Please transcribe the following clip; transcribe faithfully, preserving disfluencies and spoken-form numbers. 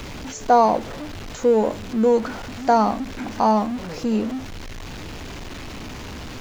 Stop to look down on him.